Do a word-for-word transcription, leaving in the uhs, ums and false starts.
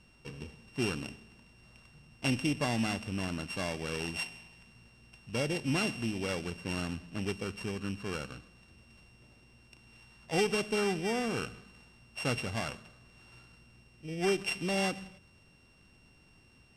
Spearman. And keep all mouth commandments always, that it might be well with them and with their children forever. Oh, that there were such a heart, which not